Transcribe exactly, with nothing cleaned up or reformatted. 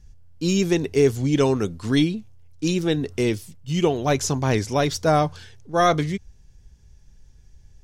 even if we don't agree, even if you don't like somebody's lifestyle, Rob, if you